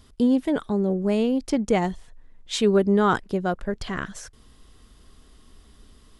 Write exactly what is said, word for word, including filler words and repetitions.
Even on the way to death, she would not give up her task.